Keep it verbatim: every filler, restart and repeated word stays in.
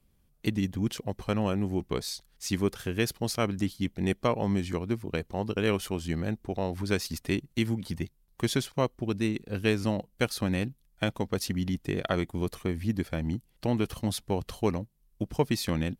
et des doutes en prenant un nouveau poste. Si votre responsable d'équipe n'est pas en mesure de vous répondre, les ressources humaines pourront vous assister et vous guider. Que ce soit pour des raisons personnelles, incompatibilité avec votre vie de famille, temps de transport trop long ou professionnel,